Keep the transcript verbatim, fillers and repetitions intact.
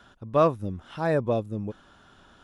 Above them, high above them,